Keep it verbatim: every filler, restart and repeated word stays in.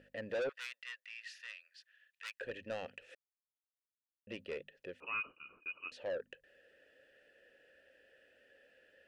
And though they did these things, they could not mitigate the heart.